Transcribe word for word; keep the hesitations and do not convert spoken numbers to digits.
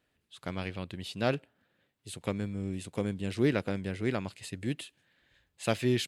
Ils sont quand même arrivés en demi-finale. Ils ont quand même, ils ont quand même bien joué. Il a quand même bien joué. Il a marqué ses buts. Ça fait,